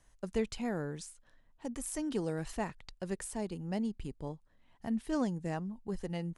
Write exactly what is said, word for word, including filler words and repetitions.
of their terrors had the singular effect of exciting many people and filling them with an